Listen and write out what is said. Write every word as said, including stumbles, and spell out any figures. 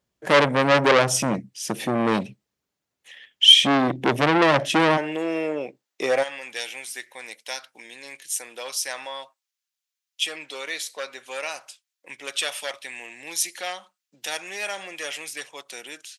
care venea de la sine să fiu medic. Și pe vremea aceea nu eram îndeajuns de conectat cu mine încât să-mi dau seama ce-mi doresc cu adevărat. Îmi plăcea foarte mult muzica, dar nu eram îndeajuns de hotărât